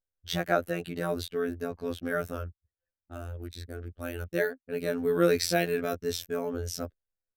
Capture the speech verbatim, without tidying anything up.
check out Thank You Del, the story of the Del Close Marathon, uh, which is going to be playing up there. And again, we're really excited about this film, and it's something